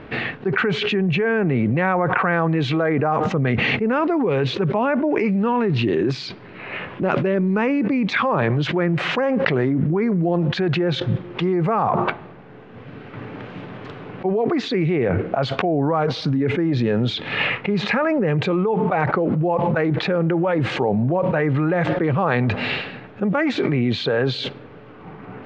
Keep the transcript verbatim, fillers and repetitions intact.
the Christian journey. Now a crown is laid up for me. In other words, the Bible acknowledges that there may be times when, frankly, we want to just give up. But what we see here, as Paul writes to the Ephesians, he's telling them to look back at what they've turned away from, what they've left behind. And basically, he says,